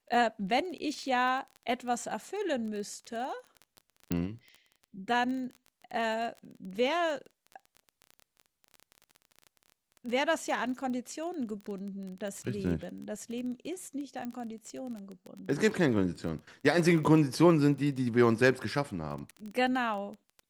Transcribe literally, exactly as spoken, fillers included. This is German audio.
äh, wenn ich ja etwas erfüllen müsste, mhm. dann äh, wäre wär das ja an Konditionen gebunden, das Richtig. Leben. Das Leben ist nicht an Konditionen gebunden. Es gibt keine Konditionen. Die einzigen Konditionen sind die, die wir uns selbst geschaffen haben. Genau.